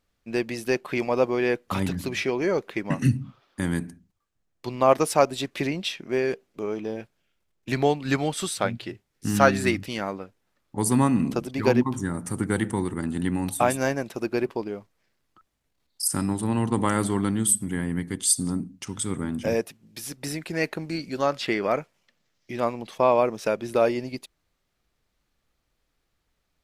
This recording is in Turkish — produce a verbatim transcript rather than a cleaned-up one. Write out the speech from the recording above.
de bizde kıymada böyle katıklı bir Aynen. şey oluyor ya kıyma. Evet. Bunlarda sadece pirinç ve böyle limon limonsuz sanki. Sadece Hmm. zeytinyağlı. O zaman Tadı bir şey garip. olmaz ya. Tadı garip olur bence limonsuz. Aynen aynen tadı garip oluyor. Sen o zaman orada bayağı zorlanıyorsundur ya yemek açısından. Çok zor bence. Evet, bizi, bizimkine yakın bir Yunan şeyi var. Yunan mutfağı var mesela. Biz daha yeni gittik.